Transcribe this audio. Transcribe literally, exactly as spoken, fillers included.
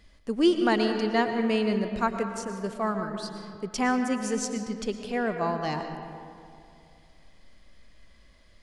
The wheat money did not remain in the pockets of the farmers. The towns existed to take care of all that.